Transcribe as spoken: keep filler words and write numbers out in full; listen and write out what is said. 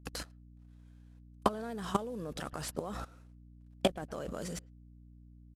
Olen aina halunnut rakastua epätoivoisesti.